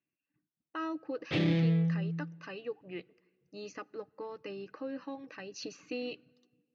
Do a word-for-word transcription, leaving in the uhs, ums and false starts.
包括興建啟德體育園二十六個地區康體設施